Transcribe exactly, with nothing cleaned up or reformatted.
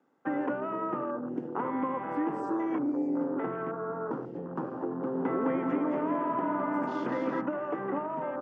I'm off to sleep. When you want to shake the